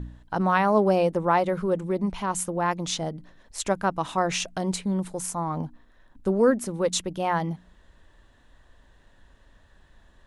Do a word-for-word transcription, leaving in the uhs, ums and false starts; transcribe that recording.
A mile away, the rider who had ridden past the wagon shed struck up a harsh, untuneful song, the words of which began,